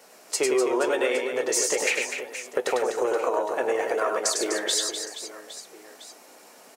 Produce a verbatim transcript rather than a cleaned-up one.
to eliminate the distinction between the political and the economic spheres.